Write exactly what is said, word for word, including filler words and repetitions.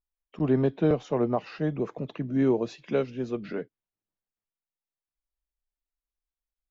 Tous les metteurs sur le marché doivent contribuer au recyclage des objets.